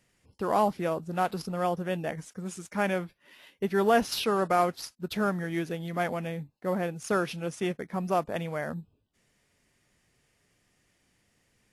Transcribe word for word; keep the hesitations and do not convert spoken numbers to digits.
through all fields and not just in the relative index, because this is kind of, if you're less sure about the term you're using, you might want to go ahead and search and just see if it comes up anywhere.